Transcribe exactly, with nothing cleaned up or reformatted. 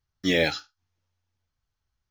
hyères